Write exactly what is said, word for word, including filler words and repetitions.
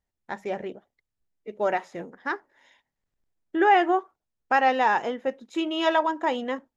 hacia arriba, decoración, ajá. Luego, para la, el fettuccine y la huancaína,